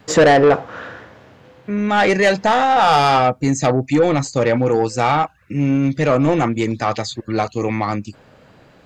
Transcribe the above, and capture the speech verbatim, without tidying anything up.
sorella. Ma in realtà pensavo più a una storia amorosa, mm, però non ambientata sul lato romantico.